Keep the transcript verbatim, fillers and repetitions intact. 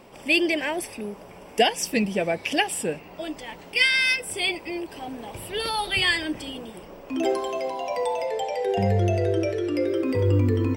Wegen dem Ausflug. Das finde ich aber klasse. Und da ganz hinten kommen noch Florian und Dini.